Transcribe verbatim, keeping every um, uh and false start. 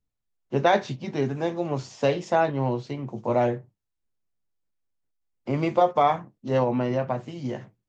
Yo estaba chiquito, yo tenía como seis años o cinco por ahí. Y mi papá llevó media patilla.